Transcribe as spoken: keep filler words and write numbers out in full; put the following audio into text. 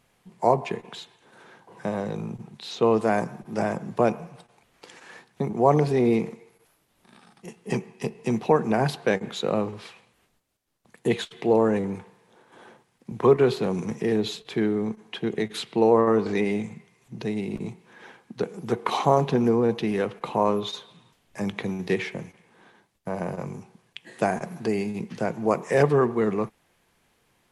objects. And so that, that but I think one of the I- I- important aspects of exploring Buddhism is to to explore the the the, the continuity of cause and condition. Um, that the that whatever we're looking